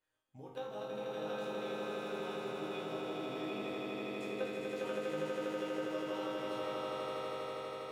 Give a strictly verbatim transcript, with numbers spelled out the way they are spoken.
મોટાભાગની